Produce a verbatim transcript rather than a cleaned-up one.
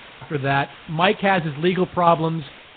after that. Mike has his legal problems.